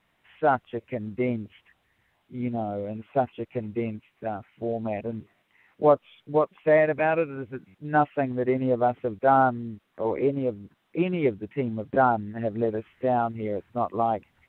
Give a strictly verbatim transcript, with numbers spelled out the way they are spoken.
such a condensed, you know, in such a condensed uh, format. And what's what's sad about it is it's nothing that any of us have done or any of any of the team have done have let us down here. It's not like